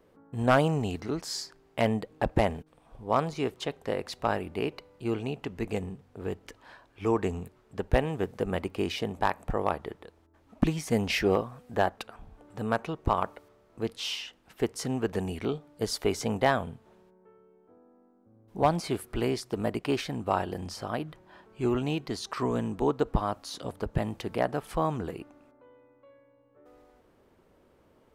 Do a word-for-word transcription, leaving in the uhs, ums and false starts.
nine needles and a pen. Once you have checked the expiry date, you will need to begin with loading the pen with the medication pack provided. Please ensure that the metal part which fits in with the needle is facing down. Once you've placed the medication vial inside, you will need to screw in both the parts of the pen together firmly.